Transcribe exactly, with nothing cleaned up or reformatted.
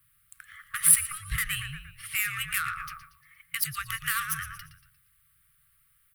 A single penny, fairly got, is worth a thousand.